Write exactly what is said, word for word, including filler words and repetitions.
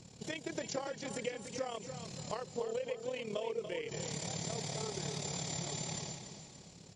I think that the charges against Trump are politically motivated.